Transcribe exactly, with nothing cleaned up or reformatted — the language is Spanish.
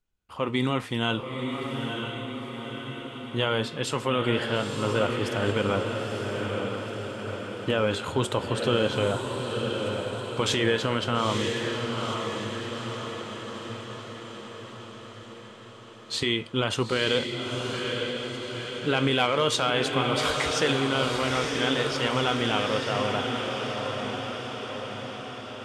Mejor vino al final. Ya ves, eso fue lo que dijeron los de la fiesta, es verdad. Ya ves, justo, justo de eso era. Pues sí, de eso me sonaba a mí. Sí, la super... La milagrosa es cuando sacas el vino bueno al final, eh, se llama la milagrosa ahora.